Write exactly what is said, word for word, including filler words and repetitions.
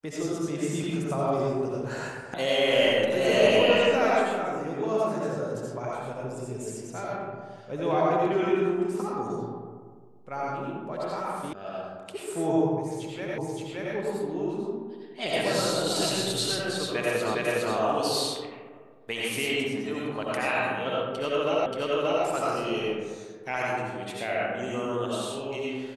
pessoas específicas, talvez. É, é, é, eu gosto dessa, dessa parte da cozinha assim, sabe? Mas eu acho que eu priorizo muito sabor. Pra mim, pode estar feio, o que for, mas se tiver, se tiver gostoso. É, mas se você souber um almoço bem feito, entendeu? Com uma carne, que eu adoro fazer carne de carne no açougue.